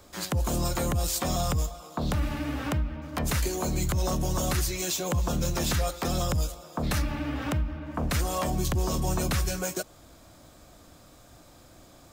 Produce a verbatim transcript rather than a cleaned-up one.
Smoking like a Rasta. Fucking with me, call up on the Uzi and show up and then get shot down. My homies pull up on your block and make that